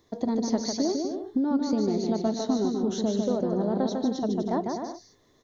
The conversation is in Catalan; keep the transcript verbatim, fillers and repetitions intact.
La transacció no eximeix la persona posseïdora de les responsabilitats